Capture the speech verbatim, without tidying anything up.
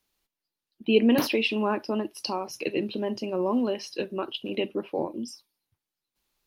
The administration worked on its task of implementing a long list of much-needed reforms.